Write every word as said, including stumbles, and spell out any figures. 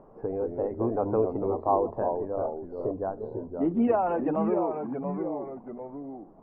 ဆိုရင်ဆက်အခုနောက်ဆုံးအချိန်မှာပါအောင်ထပ်ပြီးတော့ရှင်းပြတယ်။ရေးကြည့်တာလည်းကျွန်တော်တို့ကျွန်တော်တို့ကျွန်တော်တို့